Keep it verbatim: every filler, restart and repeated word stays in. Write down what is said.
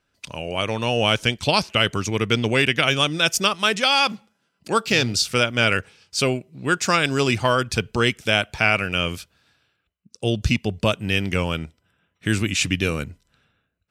Oh, I don't know. I think cloth diapers would have been the way to go. I mean, that's not my job. Or Kim's, for that matter. So we're trying really hard to break that pattern of old people butting in going, here's what you should be doing.